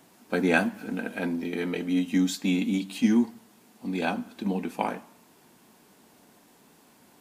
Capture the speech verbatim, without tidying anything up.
by the amp, and, and uh, maybe you use the E Q on the amp to modify.